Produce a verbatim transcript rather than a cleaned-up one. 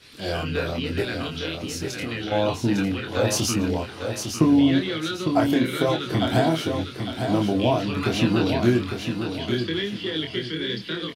And um, and then a sister-in-law who, ex-sister-in-law, who I think felt compassion, number one, because she really did, because she really did.